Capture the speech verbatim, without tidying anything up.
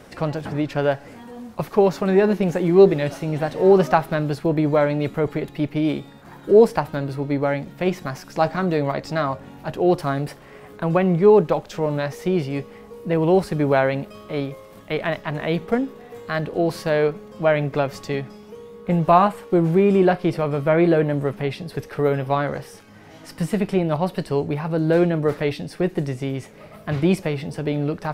contact with each other. Of course, one of the other things that you will be noticing is that all the staff members will be wearing the appropriate P P E. All staff members will be wearing face masks like I'm doing right now at all times, and when your doctor or nurse sees you, they will also be wearing a, a, an apron and also wearing gloves too. In Bath, we're really lucky to have a very low number of patients with coronavirus. Specifically in the hospital, we have a low number of patients with the disease, and these patients are being looked after